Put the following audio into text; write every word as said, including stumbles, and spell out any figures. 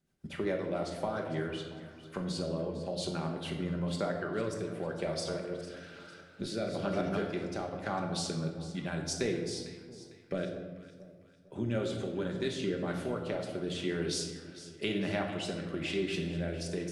Three out of the last five years from Zillow, Pulsenomics for being the most accurate real estate forecaster. This is out of one hundred fifty of the top economists in the United States. But who knows if we'll win it this year. My forecast for this year is eight and a half percent appreciation in the United States.